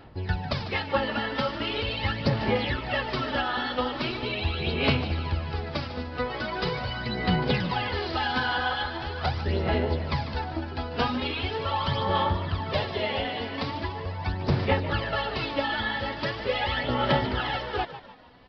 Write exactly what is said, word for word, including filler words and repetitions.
Que vuelvan los días que siempre a tu lado viví. Que vuelva a ser lo mismo de ayer. Que vuelva a brillar ese cielo de nuestro